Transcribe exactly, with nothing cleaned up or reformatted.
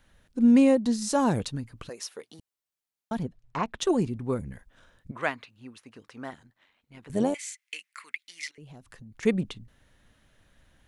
The mere desire to make a place for evil might have actuated Werner, granting he was the guilty man. Nevertheless, it could easily have contributed.